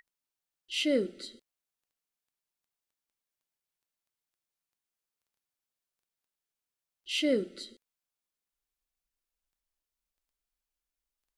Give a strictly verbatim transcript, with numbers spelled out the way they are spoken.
shoot, shoot,